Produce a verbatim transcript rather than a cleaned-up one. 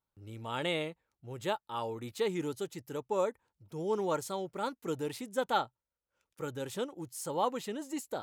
निमाणें, म्हज्या आवडीच्या हिरोचो चित्रपट दोन वर्सां उपरांत प्रदर्शीत जाता. प्रदर्शन उत्सवाभशेनच दिसता.